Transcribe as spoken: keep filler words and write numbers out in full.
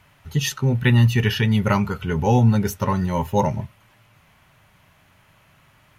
практическому принятию решений в рамках любого многостороннего форума.